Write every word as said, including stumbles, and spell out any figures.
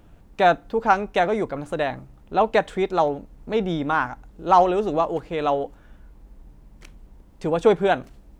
แกทุกครั้งแกก็อยู่กับนักแสดงแล้วแกทรีตเราไม่ดีมากเราเลยรู้สึกว่าโอเคเราถือว่าช่วยเพื่อน